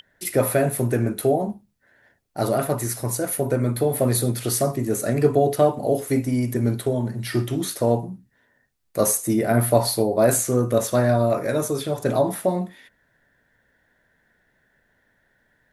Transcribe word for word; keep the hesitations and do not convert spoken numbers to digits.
richtiger Fan von Dementoren. Also einfach dieses Konzept von Dementoren fand ich so interessant, wie die das eingebaut haben, auch wie die Dementoren introduced haben, dass die einfach so, weißt du, das war ja, erinnerst du dich noch den Anfang?